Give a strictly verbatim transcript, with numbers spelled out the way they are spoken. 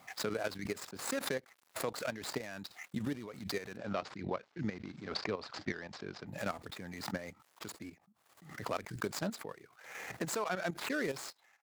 So as we get specific, folks understand you really what you did, and, and thusly what maybe, you know, skills, experiences, and, and opportunities may just be make a lot of good sense for you. And so I'm, I'm curious,